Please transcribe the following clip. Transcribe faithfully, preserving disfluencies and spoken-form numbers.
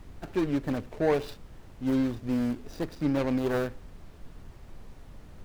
You can, of course, use the sixty millimeter